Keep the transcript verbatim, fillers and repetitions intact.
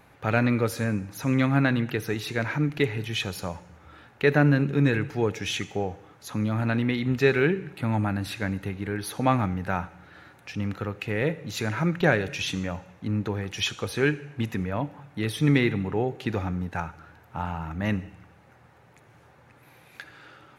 바라는 것은 성령 하나님께서 이 시간 함께 해주셔서 깨닫는 은혜를 부어주시고 성령 하나님의 임재를 경험하는 시간이 되기를 소망합니다. 주님 그렇게 이 시간 함께하여 주시며 인도해 주실 것을 믿으며 예수님의 이름으로 기도합니다. 아멘.